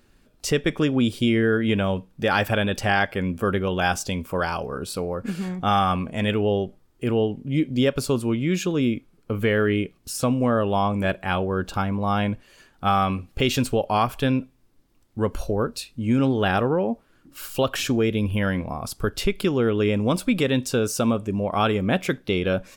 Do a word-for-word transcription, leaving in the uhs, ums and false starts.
Typically we hear, you know, the, I've had an attack and vertigo lasting for hours, or mm-hmm. um, and it will it will you, the episodes will usually vary somewhere along that hour timeline. Um, patients will often report unilateral fluctuating hearing loss, particularly, and once we get into some of the more audiometric data,